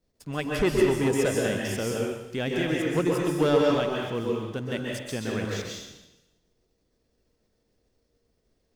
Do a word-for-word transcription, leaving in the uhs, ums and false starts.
My kids will be a certain age, so the idea is, what is the world like for the next generation?